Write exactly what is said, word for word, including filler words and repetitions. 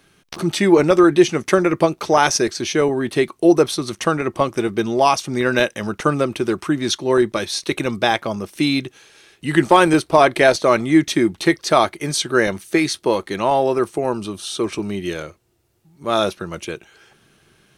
Welcome to another edition of Turn to Punk Classics, a show where we take old episodes of Turn to Punk that have been lost from the internet and return them to their previous glory by sticking them back on the feed. You can find this podcast on YouTube, TikTok, Instagram, Facebook, and all other forms of social media. Well, that's pretty much it.